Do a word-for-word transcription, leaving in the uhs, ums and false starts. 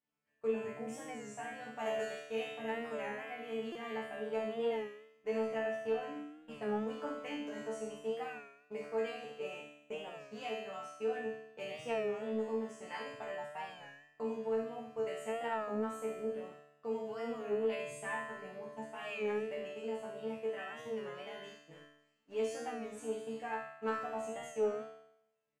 con los recursos necesarios para proteger, para mejorar la calidad de vida de la familia unida de nuestra región, y estamos muy contentos. Esto significa mejores eh, tecnologías, innovación, energías no convencionales para la faena. Cómo podemos potenciar trabajos más seguros, cómo podemos regularizar porque mucha faena y permitir a las familias que trabajen de manera digna. Y eso también significa más capacitación,